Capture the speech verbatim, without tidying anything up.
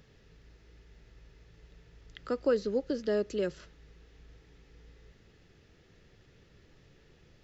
какой звук издает лев